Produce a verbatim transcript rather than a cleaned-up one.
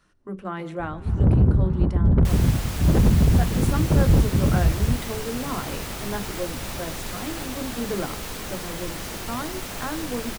replied Ralph, looking coldly down upon him. "But for some purpose of your own you told a lie, and that it wasn't the first time, and wouldn't be the last, that I wasn't surprised, and wasn't